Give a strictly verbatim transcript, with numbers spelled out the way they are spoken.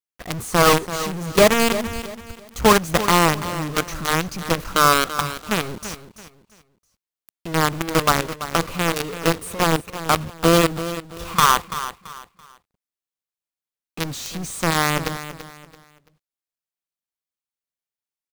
And so she was getting towards the end, and we were trying to give her a hint. And we were like, okay, it's like a big cat. And she said,